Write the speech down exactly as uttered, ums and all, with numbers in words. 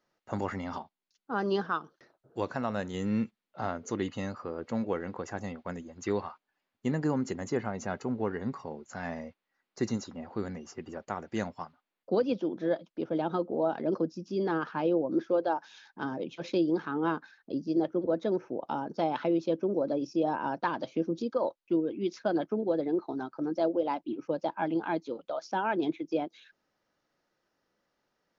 彭博士您好。啊，您好。我看到呢，您啊、呃、做了一篇和中国人口下降有关的研究哈，您能给我们简单介绍一下中国人口在最近几年会有哪些比较大的变化吗？国际组织，比如说联合国人口基金呐、啊，还有我们说的啊，像世界银行啊，以及呢中国政府啊，在还有一些中国的一些啊大的学术机构，就预测呢中国的人口呢可能在未来，比如说在二零二九到三二年之间。